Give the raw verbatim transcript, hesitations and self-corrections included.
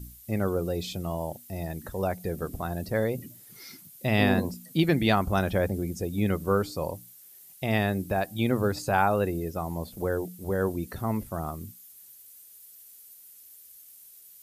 interrelational and collective or planetary. And even beyond planetary, I think we could say universal. And that universality is almost where where we come from.